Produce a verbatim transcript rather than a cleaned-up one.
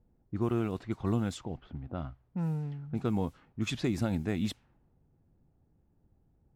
이거를 어떻게 걸러낼 수가 없습니다. 음. 그러니까 뭐 육십 세 이상인데 이십